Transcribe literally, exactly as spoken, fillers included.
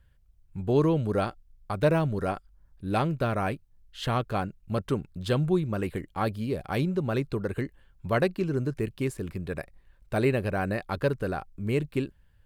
போரோமுரா, அதராமுரா, லாங்தாராய், ஷாகான் மற்றும் ஜம்புய் மலைகள் ஆகிய ஐந்து மலைத்தொடர்கள் வடக்கிலிருந்து தெற்கே செல்கின்றன, தலைநகரான அகர்தலா மேற்கில்.